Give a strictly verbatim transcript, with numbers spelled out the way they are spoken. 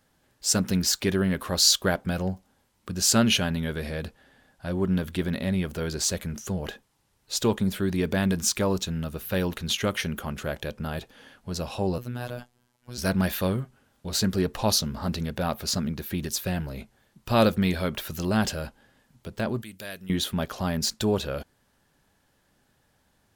Something skittering across scrap metal. With the sun shining overhead, I wouldn't have given any of those a second thought. Stalking through the abandoned skeleton of a failed construction contract at night was a whole other matter. Was that my foe? Or simply a possum hunting about for something to feed its family? Part of me hoped for the latter, but that would be bad news for my client's daughter.